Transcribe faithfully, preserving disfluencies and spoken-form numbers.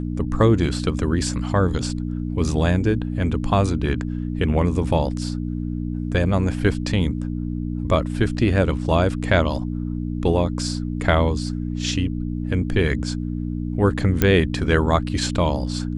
The produce of the recent harvest was landed and deposited in one of the vaults. Then on the fifteenth, about fifty head of live cattle, bullocks, cows, sheep, and pigs were conveyed to their rocky stalls.